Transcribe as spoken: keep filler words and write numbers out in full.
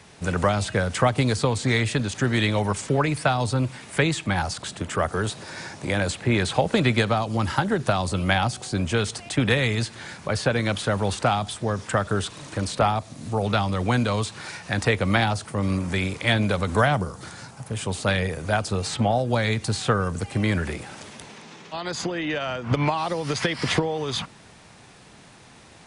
The Nebraska Trucking Association distributing over forty thousand face masks to truckers. The N S P is hoping to give out one hundred thousand masks in just two days by setting up several stops where truckers can stop, roll down their windows, and take a mask from the end of a grabber. Officials say that's a small way to serve the community. Honestly, uh, the motto of the State Patrol is